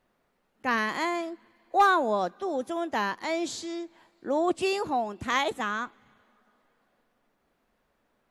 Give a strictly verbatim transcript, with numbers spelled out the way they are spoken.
感恩忘我肚中的恩师卢军宏台长。